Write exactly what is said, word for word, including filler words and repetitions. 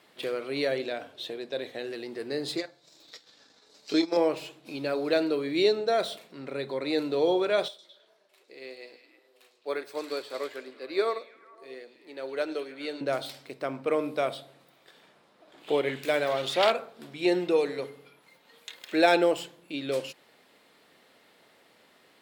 Echeverría y la secretaria general de la Intendencia. Estuvimos inaugurando viviendas, recorriendo obras eh, por el Fondo de Desarrollo del Interior, eh, inaugurando viviendas que están prontas por el Plan Avanzar, viendo los planos y los